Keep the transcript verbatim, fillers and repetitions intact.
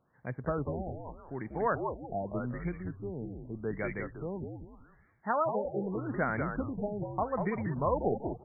I suppose all forty-four albums could be seen if they got their film. However, in the meantime, you could be playing Call of Duty Mobile